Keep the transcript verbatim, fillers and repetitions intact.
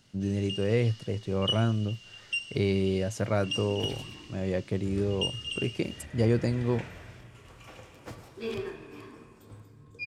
un dinerito extra, estoy ahorrando. Eh, hace rato me había querido, pero es que ya yo tengo